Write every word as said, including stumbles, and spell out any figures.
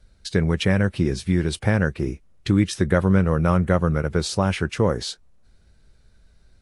in which anarchy is viewed as panarchy, to each the government or non-government of his slash her choice.